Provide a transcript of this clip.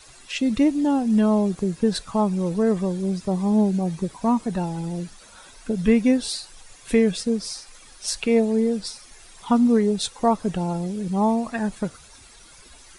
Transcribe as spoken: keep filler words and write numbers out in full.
She did not know that this Congo River was the home of the crocodile, the biggest, fiercest, scariest, hungriest crocodile in all Africa.